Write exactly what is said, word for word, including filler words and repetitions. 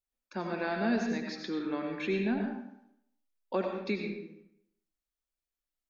Tamarana is next to Londrina. Ortig